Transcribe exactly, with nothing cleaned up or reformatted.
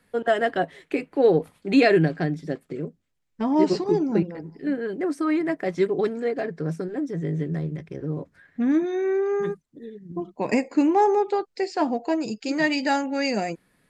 そんな、なんか結構リアルな感じだったよ。ああ、そ地獄っうなんだ。ぽい感じ。うんうん。でもそういうなんか地獄、鬼の絵があるとか、そんなんじゃ全然ないんだけど。うーん。うんうん。そっか。え、熊本ってさ、他にいきなり団子以外に